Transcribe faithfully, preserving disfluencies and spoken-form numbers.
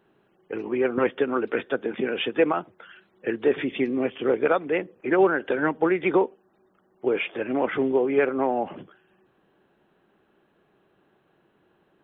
El gobierno este no le presta atención a ese tema, el déficit nuestro es grande, y luego en el terreno político, pues tenemos un gobierno